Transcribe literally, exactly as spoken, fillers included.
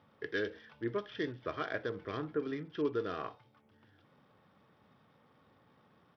එට විපක්ෂයෙන් සහ ඇතැම් ප්‍රාන්තවලින් චෝදනා